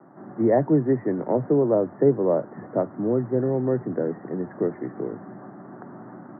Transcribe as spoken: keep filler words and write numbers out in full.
The acquisition also allowed Save-A-Lot to stock more general merchandise in its grocery stores.